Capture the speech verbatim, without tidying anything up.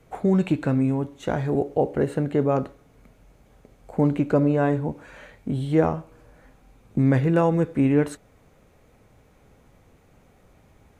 खून की कमी हो, चाहे वो ऑपरेशन के बाद खून की कमी आए हो या महिलाओं में पीरियड्स